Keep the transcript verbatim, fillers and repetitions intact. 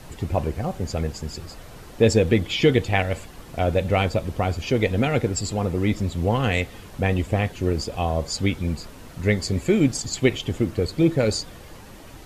to public health in some instances. There's a big sugar tariff uh, that drives up the price of sugar in America. This is one of the reasons why manufacturers of sweetened drinks and foods switch to fructose glucose.